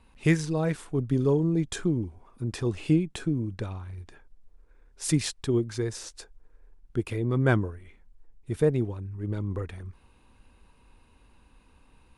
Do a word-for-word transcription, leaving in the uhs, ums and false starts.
His life would be lonely too, until he too died, ceased to exist, became a memory, if anyone remembered him.